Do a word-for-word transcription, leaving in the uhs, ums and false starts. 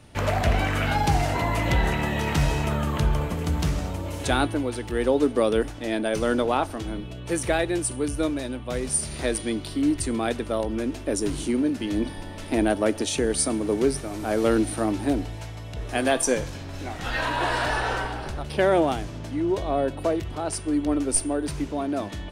Jonathan was a great older brother, and I learned a lot from him. His guidance, wisdom, and advice has been key to my development as a human being, and I'd like to share some of the wisdom I learned from him. And that's it. No. Caroline, you are quite possibly one of the smartest people I know.